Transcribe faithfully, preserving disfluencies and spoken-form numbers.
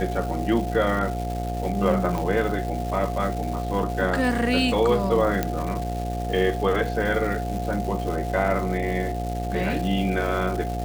hecha con yuca, con plátano verde, con papa, con mazorca. ¡Qué rico! Todo esto va adentro, ¿no? Eh, puede ser un sancocho de carne, okay, de gallina, de